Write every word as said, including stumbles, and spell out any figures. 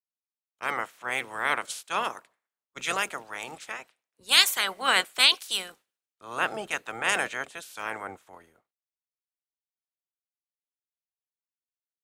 I'm afraid we're out of stock. Would you like a rain check? Yes, I would. Thank you. Let me get the manager to sign one for you.